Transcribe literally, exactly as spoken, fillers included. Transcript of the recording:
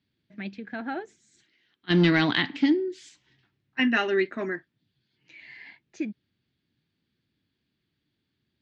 My two co-hosts. I'm Narelle Atkins. I'm Valerie Comer. Today